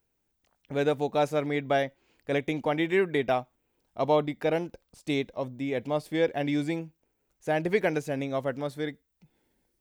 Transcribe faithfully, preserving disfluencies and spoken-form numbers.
Weather forecasts are made by collecting quantitative data about the current state of the atmosphere and using scientific understanding of atmospheric